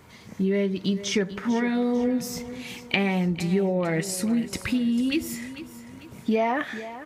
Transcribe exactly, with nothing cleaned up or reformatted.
You ready to eat your prunes and your sweet peas? Yeah?